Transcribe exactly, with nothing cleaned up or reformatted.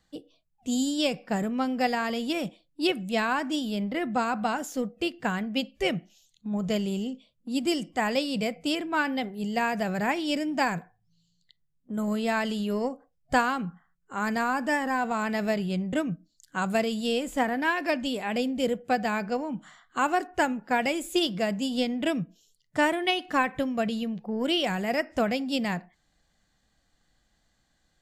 தீய கருமங்களாலேயே இவ்வியாதி என்று பாபா சுட்டி காண்பித்து முதலில் இதில் தலையிட தீர்மானம் இல்லாதவராய் இருந்தார். நோயாளியோ தாம் அநாதரவானவர் என்றும் அவரையே சரணாகதி அடைந்திருப்பதாகவும் அவர் தம் கடைசி கதி என்றும் கருணை காட்டும்படியும் கூறி அலறத் தொடங்கினார்.